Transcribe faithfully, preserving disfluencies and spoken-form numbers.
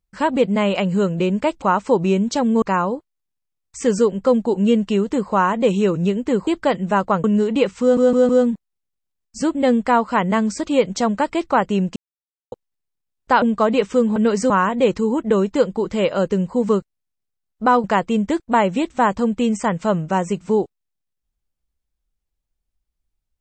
Khác biệt này ảnh hưởng đến cách khóa phổ biến trong ngôn cáo. Sử dụng công cụ nghiên cứu từ khóa để hiểu những từ tiếp cận và quảng ngôn ngữ địa phương, giúp nâng cao khả năng xuất hiện trong các kết quả tìm kiếm. Tạo có địa phương hóa nội dung hóa để thu hút đối tượng cụ thể ở từng khu vực, bao cả tin tức, bài viết và thông tin sản phẩm và dịch vụ.